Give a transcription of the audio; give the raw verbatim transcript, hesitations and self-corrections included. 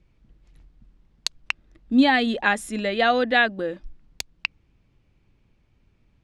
Míayi asi le yawóɖagbe.